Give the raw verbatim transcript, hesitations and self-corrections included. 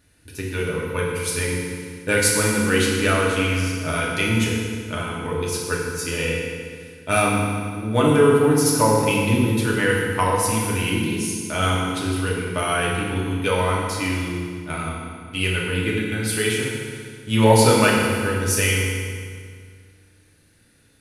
in particular that were quite interesting that explain liberation theology's uh, danger, um, or at least according to the C I A. Um, one of the reports is called A New Inter-American Policy for the eighties, um, which is written by people who go on to um, be in the Reagan administration. You also might have heard the same